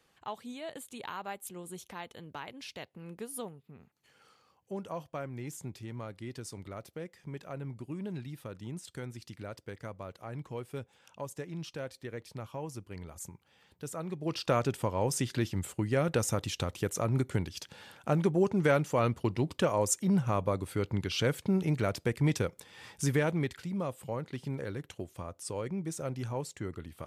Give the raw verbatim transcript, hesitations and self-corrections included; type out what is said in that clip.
Auch hier ist die Arbeitslosigkeit in beiden Städten gesunken. Und auch beim nächsten Thema geht es um Gladbeck. Mit einem grünen Lieferdienst können sich die Gladbecker bald Einkäufe aus der Innenstadt direkt nach Hause bringen lassen. Das Angebot startet voraussichtlich im Frühjahr, das hat die Stadt jetzt angekündigt. Angeboten werden vor allem Produkte aus inhabergeführten Geschäften in Gladbeck Mitte. Sie werden mit klimafreundlichen Elektrofahrzeugen bis an die Haustür geliefert.